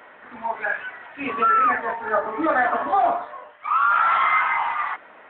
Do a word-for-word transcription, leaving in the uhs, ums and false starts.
Sì, deve dire che è stato io,